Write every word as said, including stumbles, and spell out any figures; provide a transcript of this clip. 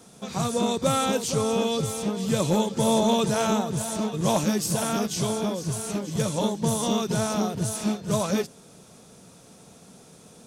هوا بد شد یهو مادر راهش سد شد یهو مادر راهش